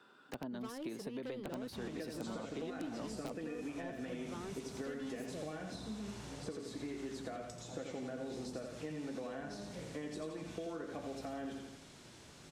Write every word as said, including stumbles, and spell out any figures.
ka ng skills sa bebenta ka ng services sa mga Pilipino. Something that we have made, it's very dense glass, so it's, it's got special metals and stuff in the glass, and it's only poured a couple times